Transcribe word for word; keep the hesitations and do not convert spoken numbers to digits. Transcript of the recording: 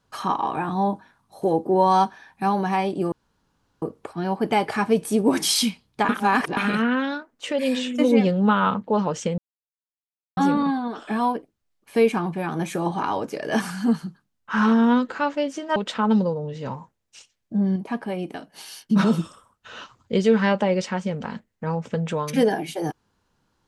烤，然后火锅，然后我们还有朋友会带咖啡机过去打发，啊，确定这是露就是营吗？过得好先进哦。嗯，然后非常非常的奢华，我觉得，啊，咖啡机那都插那么多东西哦，嗯，它可以的，也就是还要带一个插线板，然后分装。是的，是的，